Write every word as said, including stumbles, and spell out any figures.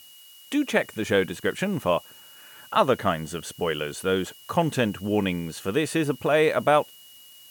Do check the show description for other kinds of spoilers. Those content warnings for this is a play about